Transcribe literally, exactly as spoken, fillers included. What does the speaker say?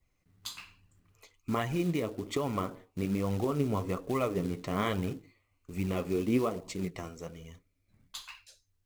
Mahindi ya kuchoma ni miongoni mwa vyakula vya mitaani vinavyoliwa nchini Tanzania.